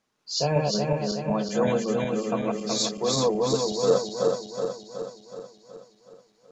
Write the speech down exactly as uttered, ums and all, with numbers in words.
Sadly, my joy would come like a squirrel whisper.